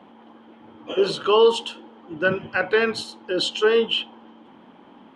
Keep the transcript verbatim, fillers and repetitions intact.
His ghost then attends a strange